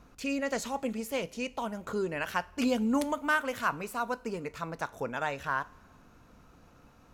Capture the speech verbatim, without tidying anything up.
ที่น่าจะชอบเป็นพิเศษที่ตอนกลางคืนเนี่ยนะคะเตียงนุ่มมากๆเลยค่ะไม่ทราบว่าเตียงเนี่ยทำมาจากขนอะไรคะ